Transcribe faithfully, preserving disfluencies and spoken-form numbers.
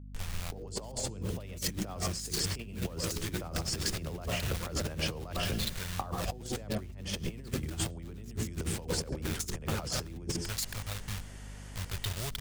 What was also in play in two thousand sixteen was the two thousand sixteen election, the presidential election. Our post-apprehension interviews, when we would interview the folks that we took into custody, was